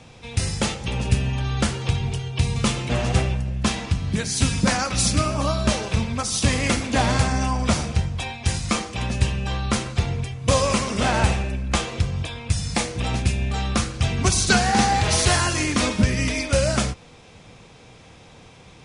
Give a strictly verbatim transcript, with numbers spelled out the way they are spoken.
It's about to slow my sing down. Alright. Mustang Sally, my baby.